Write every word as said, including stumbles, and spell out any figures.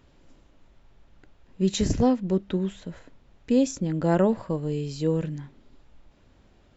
вячеслав бутусов песня гороховые зерна